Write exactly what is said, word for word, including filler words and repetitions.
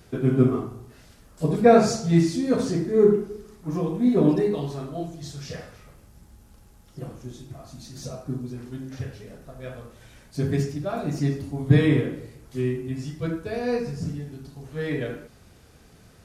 de demain. En tout cas, ce qui est sûr, c'est qu'aujourd'hui, on est dans un monde qui se cherche. Je ne sais pas si c'est ça que vous êtes venu chercher à travers ce festival, essayer de trouver des, des hypothèses, essayer de trouver